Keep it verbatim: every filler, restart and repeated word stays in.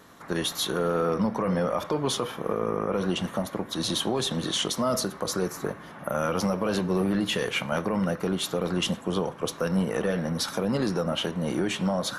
То есть, ну, кроме автобусов различных конструкций, здесь восемь, здесь шестнадцать впоследствии, разнообразие было величайшим. И огромное количество различных кузовов. Просто они реально не сохранились до наших дней и очень мало сохранились.